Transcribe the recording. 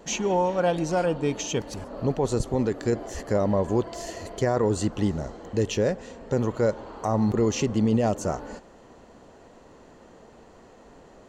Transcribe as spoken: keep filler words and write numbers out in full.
și o realizare de excepție. Nu pot să spun decât că am avut chiar o zi plină. De ce? Pentru că am reușit dimineața